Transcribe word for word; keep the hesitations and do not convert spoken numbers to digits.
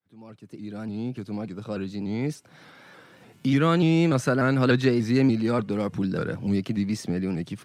تو مارکت ایرانی که تو مارکت خارجی نیست. ایرانی مثلا حالا جایزه میلیارد دلار پول داره، اون یکی دویست میلیون، یکی